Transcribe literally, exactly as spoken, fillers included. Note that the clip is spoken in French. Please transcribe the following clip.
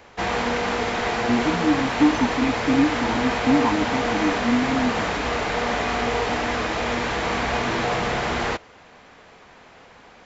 Les expositions sont sélectionnées sur audition dans le cadre des dynamiques.